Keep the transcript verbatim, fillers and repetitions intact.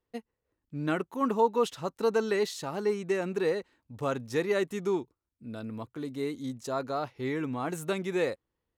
ನಡ್ಕೊಂಡ್ ಹೋಗೋಷ್ಟ್ ಹತ್ರದಲ್ಲೇ ಶಾಲೆ ಇದೆ ಅಂದ್ರೆ ಭರ್ಜರಿ ಆಯ್ತಿದು! ನನ್ ಮಕ್ಳಿಗೆ ಈ ಜಾಗ ಹೇಳ್ ಮಾಡಿಸ್ದಂಗಿದೆ.